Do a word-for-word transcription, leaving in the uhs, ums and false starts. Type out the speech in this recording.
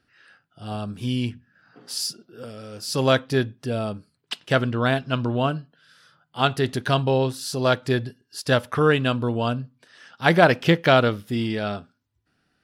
Um, he uh, selected uh, Kevin Durant number one. Antetokounmpo selected Steph Curry number one. I got a kick out of the uh,